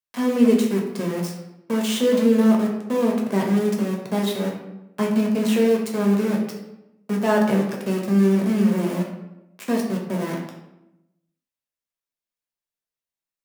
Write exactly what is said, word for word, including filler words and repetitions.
Tell me the truth, dearest, for should you not withhold that meeting of pleasure, I can contrive to undo it, without implicating you in any way. Trust me for that.